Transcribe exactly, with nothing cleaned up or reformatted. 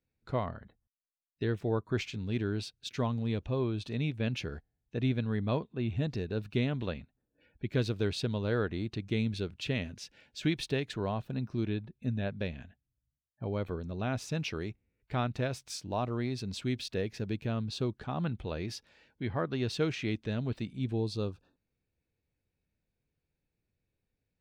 card. Therefore, Christian leaders strongly opposed any venture that even remotely hinted of gambling. Because of their similarity to games of chance, sweepstakes were often included in that ban. However, in the last century, contests, lotteries, and sweepstakes have become so commonplace we hardly associate them with the evils of